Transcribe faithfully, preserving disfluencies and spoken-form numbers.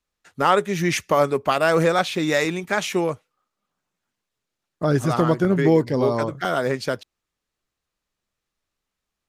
Na hora que o juiz mandou parar, eu relaxei. E aí ele encaixou. Aí vocês estão batendo boca lá. Boca do caralho. A gente já